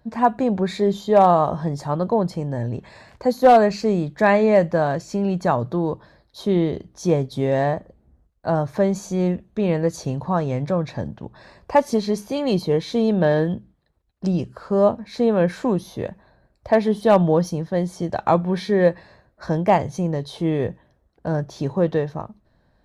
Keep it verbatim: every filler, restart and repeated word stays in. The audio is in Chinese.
它并不是需要很强的共情能力，它需要的是以专业的心理角度去解决呃，分析病人的情况严重程度。它其实心理学是一门理科，是一门数学，它是需要模型分析的，而不是很感性的去呃体会对方。